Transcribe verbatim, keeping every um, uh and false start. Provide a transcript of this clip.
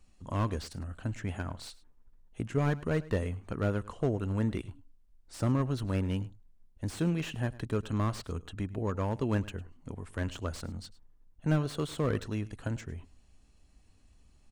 August in our country house. A dry, bright day, but rather cold and windy. Summer was waning, and soon we should have to go to Moscow to be bored all the winter over French lessons, and I was so sorry to leave the country.